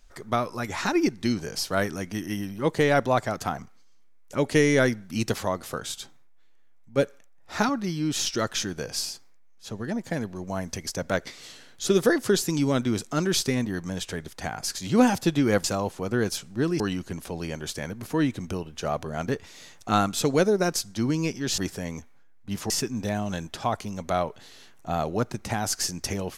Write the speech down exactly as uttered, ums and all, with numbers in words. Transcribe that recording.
about like, how do you do this, right? Like, you, okay, I block out time. Okay, I eat the frog first. But how do you structure this? So we're going to kind of rewind, take a step back. So the very first thing you want to do is understand your administrative tasks. You have to do it yourself, whether it's really before you can fully understand it, before you can build a job around it. Um, so whether that's doing it yourself, everything before sitting down and talking about uh, what the tasks entail